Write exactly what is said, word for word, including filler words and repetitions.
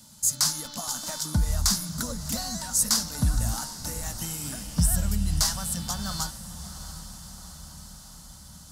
සිටිය පාට ඇබුවේ අපි good gang සෙලබෙලුඩ අත්තේ ඇති ඉස්සර වෙන්නේ නැවසෙන් බලන්න